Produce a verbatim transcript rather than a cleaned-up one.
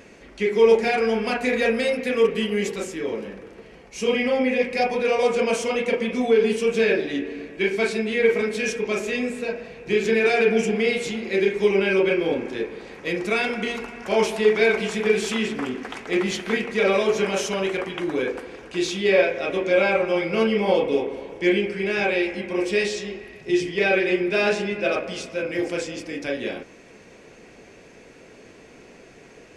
che collocarono materialmente l'ordigno in stazione. Sono i nomi del capo della loggia massonica P due, Licio Gelli, del faccendiere Francesco Pazienza, del generale Musumeci e del colonnello Belmonte, entrambi posti ai vertici del Sismi ed iscritti alla loggia massonica P due, che si adoperarono in ogni modo per inquinare i processi e sviare le indagini dalla pista neofascista italiana.